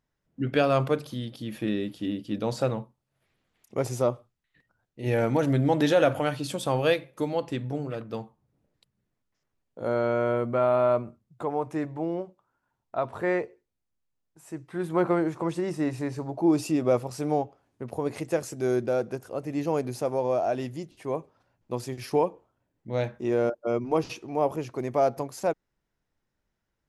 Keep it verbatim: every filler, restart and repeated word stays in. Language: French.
Le père d'un pote qui, qui fait, qui, est qui est dans ça, non? Ouais, c'est ça. Et euh, moi, je me demande déjà, la première question, c'est en vrai, comment t'es bon là-dedans? Euh, bah, comment t'es bon? Après, c'est plus. Moi, comme, comme je t'ai dit, c'est c'est- c'est beaucoup aussi. Bah, forcément, le premier critère, c'est de- d'a- d'être intelligent et de savoir euh, aller vite, tu vois, dans ses choix. Ouais. Et euh, euh, moi, je- moi, après, je connais pas tant que ça.